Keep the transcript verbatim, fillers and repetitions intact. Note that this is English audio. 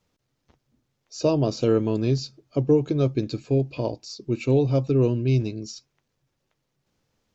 Sama ceremonies are broken up into four parts which all have their own meanings.